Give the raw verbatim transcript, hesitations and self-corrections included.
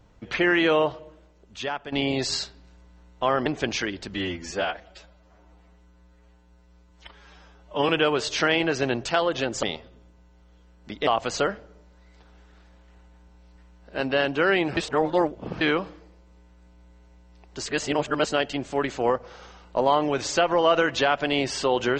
Imperial Japanese Armed Infantry, to be exact. Onoda was trained as an intelligence the officer. And then during World War Two, nineteen forty-four, along with several other Japanese soldiers,